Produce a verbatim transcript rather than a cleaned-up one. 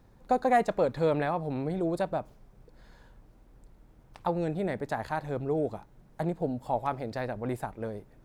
ก็ใกล้จะเปิดเทอมแล้วผมไม่รู้จะแบบเอาเงินที่ไหนไปจ่ายค่าเทอมลูกอ่ะอันนี้ผมขอความเห็นใจจากบริษัทเลย